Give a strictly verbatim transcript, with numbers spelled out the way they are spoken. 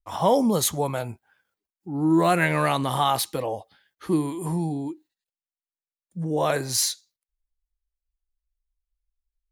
homeless woman running around the hospital who who was